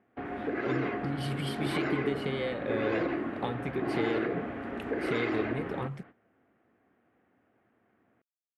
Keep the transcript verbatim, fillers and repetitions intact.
Onun hiçbir, hiçbir şekilde şeye e, antik şeye şeye dönüyor. Antik